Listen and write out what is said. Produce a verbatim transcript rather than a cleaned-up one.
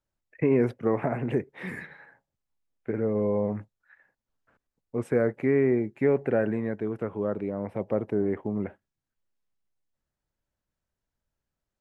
Sí, es probable. Pero, o sea, ¿qué, qué otra línea te gusta jugar, digamos, aparte de jungla?